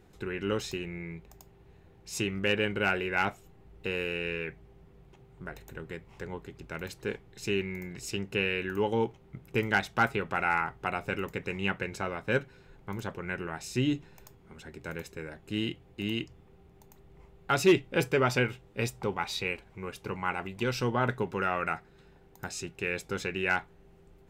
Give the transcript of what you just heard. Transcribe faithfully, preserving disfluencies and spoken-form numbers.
construirlo sin, sin ver en realidad... Eh, vale, creo que tengo que quitar este. Sin, sin que luego tenga espacio para, para hacer lo que tenía pensado hacer. Vamos a ponerlo así. Vamos a quitar este de aquí y... así, este va a ser... esto va a ser nuestro maravilloso barco por ahora. Así que esto sería